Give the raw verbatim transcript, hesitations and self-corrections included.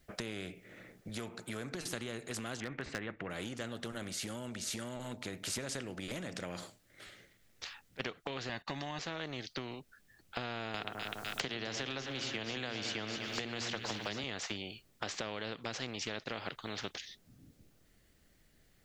te, yo, yo empezaría, es más, yo empezaría por ahí dándote una misión, visión, que quisiera hacerlo bien el trabajo. Pero, o sea, ¿cómo vas a venir tú a querer hacer la misión y la visión de nuestra compañía si hasta ahora vas a iniciar a trabajar con nosotros?